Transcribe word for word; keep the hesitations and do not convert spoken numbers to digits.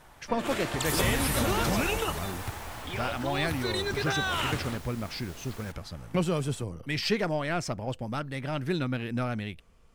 Je pense pas qu'à Québec, ça... À Montréal, il y a... Je sais pas. À Québec, je connais pas le marché, là. Ça, je connais personne. Non, c'est ça, là. Mais je sais qu'à Montréal, ça brasse pas mal. Des grandes villes nord-américaines.